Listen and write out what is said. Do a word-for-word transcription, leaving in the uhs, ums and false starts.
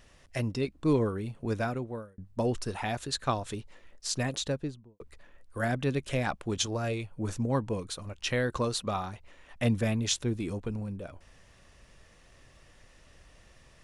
And Dick Brewery, without a word, bolted half his coffee, snatched up his book, grabbed at a cap which lay, with more books, on a chair close by, and vanished through the open window.